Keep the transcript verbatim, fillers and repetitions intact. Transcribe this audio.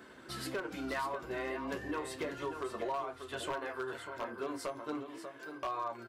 It's just going to be now and then, no schedule for the vlogs, just whenever I'm doing something. Um,